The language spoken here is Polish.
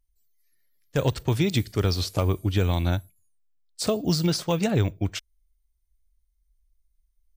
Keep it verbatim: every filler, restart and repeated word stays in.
Te odpowiedzi, które zostały udzielone, co uzmysławiają uczniom?